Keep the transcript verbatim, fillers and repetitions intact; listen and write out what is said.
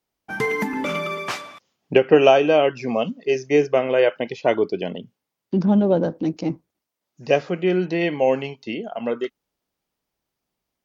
Doctor লাইলা Arjuman, SBS বাংলায় আপনাকে স্বাগত জানাই। ধন্যবাদ আপনাকে। ড্যাফোডিল ডে মর্নিং টি আমরা